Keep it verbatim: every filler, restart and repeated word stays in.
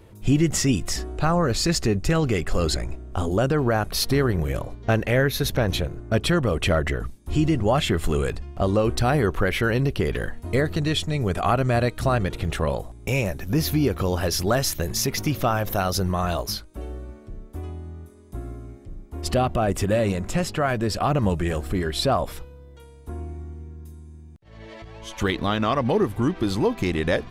heated seats, power-assisted tailgate closing, a leather-wrapped steering wheel, an air suspension, a turbocharger, heated washer fluid, a low tire pressure indicator, air conditioning with automatic climate control, and this vehicle has less than sixty-five thousand miles. Stop by today and test drive this automobile for yourself. Straight Line Automotive Group is located at